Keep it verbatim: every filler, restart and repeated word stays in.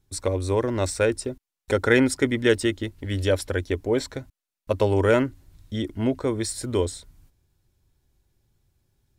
выпуска обзора на сайте Кокрейновской библиотеки, введя в строке поиска аталурен и муковисцидоз.